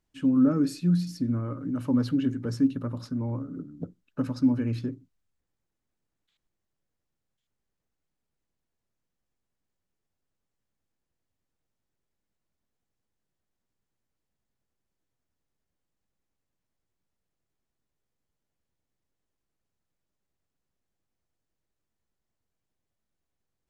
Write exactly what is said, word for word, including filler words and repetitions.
là aussi, ou si c'est une, une information que j'ai vu passer et qui n'est pas forcément, euh, pas forcément vérifiée.